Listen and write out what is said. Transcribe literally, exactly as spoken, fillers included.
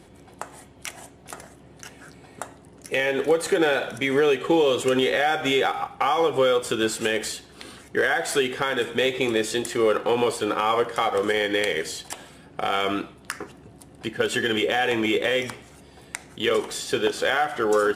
And what's going to be really cool is when you add the olive oil to this mix, you're actually kind of making this into an almost an avocado mayonnaise, um, because you're going to be adding the egg yolks to this afterwards.